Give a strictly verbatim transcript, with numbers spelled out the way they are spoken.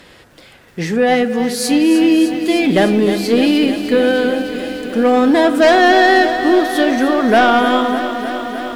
Je vais vous citer la musique que l'on avait pour ce jour-là.